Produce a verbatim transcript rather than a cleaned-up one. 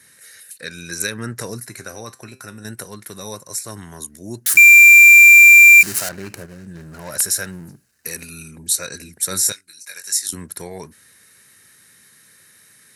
اللي زي ما انت قلت كده، هو كل الكلام اللي انت قلته دوت اصلا مظبوط. ضيف عليه كمان ان هو اساسا المس- المسلسل بالتلاتة سيزون بتوعه